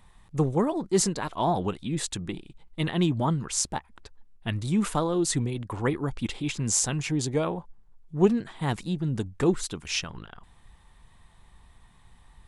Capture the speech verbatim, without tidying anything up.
The world isn't at all what it used to be, in any one respect, and you fellows who made great reputations centuries ago wouldn't have even the ghost of a show now.